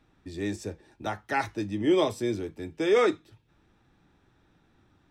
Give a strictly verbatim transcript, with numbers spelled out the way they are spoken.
vigência da Carta de mil novecentos e oitenta e oito.